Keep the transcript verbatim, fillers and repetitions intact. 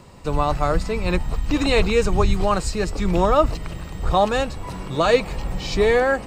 the wild harvesting. And if you have any ideas of what you want to see us do more of, comment, like, share,